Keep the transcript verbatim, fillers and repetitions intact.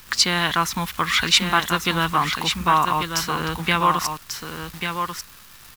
gdzie rozmów poruszaliśmy gdzie bardzo wiele wątków, bo od Białorus...